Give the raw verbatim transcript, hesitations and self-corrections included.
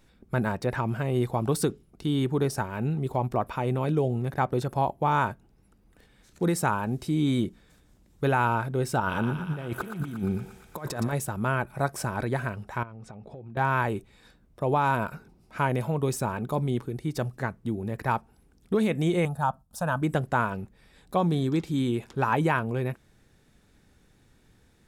มันอาจจะทำให้ความรู้สึกที่ผู้โดยสารมีความปลอดภัยน้อยลงนะครับโดยเฉพาะว่าผู้โดยสารที่เวลาโดยสารในเครื่องบินก็จะไม่สามารถรักษาระยะห่างทางสังคมได้เพราะว่าภายในห้องโดยสารก็มีพื้นที่จำกัดอยู่นะครับด้วยเหตุนี้เองครับสนามบินต่างๆก็มีวิธีหลายอย่างเลยนะ